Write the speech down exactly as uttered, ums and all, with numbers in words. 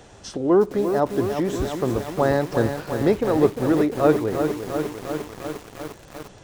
slurping out the juices from the plant and making it look really ugly.